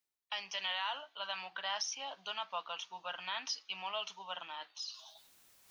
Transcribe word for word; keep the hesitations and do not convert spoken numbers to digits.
En general, la democràcia dóna poc als governants i molt als governats.